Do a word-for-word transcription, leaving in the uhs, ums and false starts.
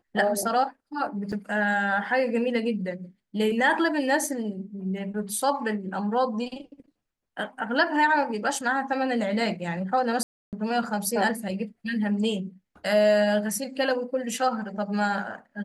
لا اه. بصراحة بتبقى حاجة جميلة جدا، لأن أغلب الناس اللي بتصاب بالأمراض دي أغلبها يعني ما بيبقاش معاها ثمن العلاج. يعني حوالي مثلا ثلاثمية وخمسين صح. ألف هيجيب ثمنها منين؟ آه غسيل كلوي كل شهر، طب ما